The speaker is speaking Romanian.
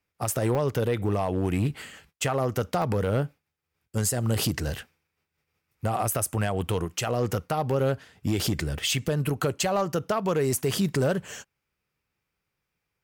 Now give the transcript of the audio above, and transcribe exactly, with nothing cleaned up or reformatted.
Asta e o altă regulă a U R I, cealaltă tabără înseamnă Hitler. Da, asta spune autorul. Cealaltă tabără e Hitler. Și pentru că cealaltă tabără este Hitler,